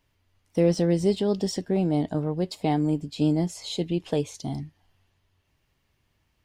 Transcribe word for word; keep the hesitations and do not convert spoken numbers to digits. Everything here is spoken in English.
There is a residual disagreement over which family the genus should be placed in.